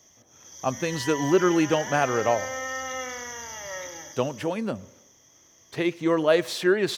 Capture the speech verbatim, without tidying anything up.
on things that literally don't matter at all. Don't join them. Take your life seriously.